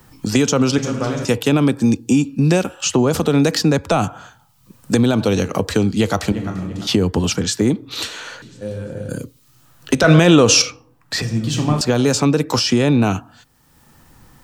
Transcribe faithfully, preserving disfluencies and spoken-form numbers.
Δύο Champions League με Βαλένθια και ένα με την Ίντερ στο UEFA το ενενήντα έξι ενενήντα επτά. Δεν μιλάμε τώρα για, όποιον, για κάποιον τυχαίο ποδοσφαιριστή. Ε, ήταν μέλος της εθνικής ομάδας Γαλλίας Under είκοσι ένα